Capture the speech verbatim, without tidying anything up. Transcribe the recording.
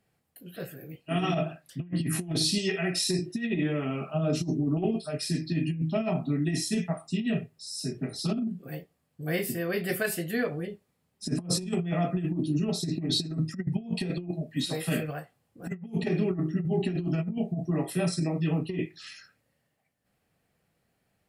Tout à fait, oui. Ah, donc il faut aussi accepter, euh, un jour ou l'autre, accepter d'une part de laisser partir ces personnes. Oui, oui, c'est, oui des fois c'est dur, oui. C'est pas assez dur, mais rappelez-vous toujours, c'est que c'est le plus beau cadeau qu'on puisse oui, leur faire. C'est vrai. Ouais. Le plus beau cadeau, le plus beau cadeau d'amour qu'on peut leur faire, c'est leur dire, ok,